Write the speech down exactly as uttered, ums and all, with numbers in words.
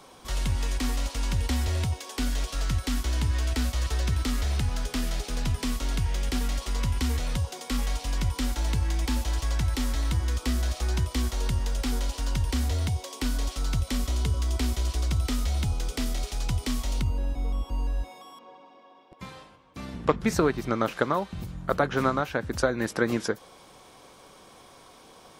Подписывайтесь на наш канал, а также на наши официальные страницы.